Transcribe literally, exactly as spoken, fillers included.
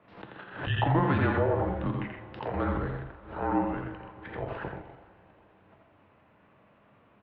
J'y commande également en doc, en Allemagne, en Lorraine et en Flandre.